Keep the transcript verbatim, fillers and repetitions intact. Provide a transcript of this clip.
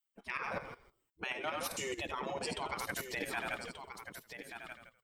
calme. Ben là, tu es en maudit, toi, parce que tu t'es fait, toi, parce que tu t'es fait.